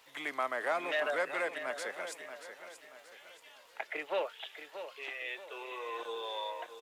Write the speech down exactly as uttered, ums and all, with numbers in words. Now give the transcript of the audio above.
Έγκλημα μεγάλο που δεν πρέπει να ξεχαστεί. Ακριβώς. Ε, το